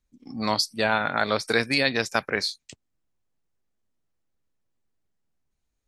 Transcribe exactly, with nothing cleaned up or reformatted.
Nos, ya a los tres días ya está preso.